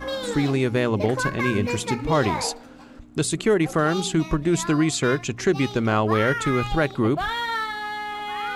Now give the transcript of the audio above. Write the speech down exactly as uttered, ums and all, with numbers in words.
freely available to any interested parties. The security firms who produce the research attribute the malware to a threat group